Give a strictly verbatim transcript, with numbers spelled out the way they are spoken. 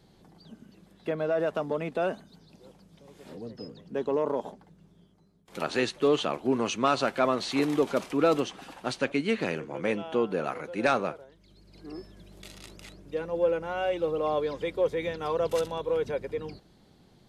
Qué medallas tan bonitas, ¿eh? De color rojo. Tras estos, algunos más acaban siendo capturados hasta que llega el momento de la retirada. Ya no vuela nada y los de los avioncicos siguen. Ahora podemos aprovechar que tiene un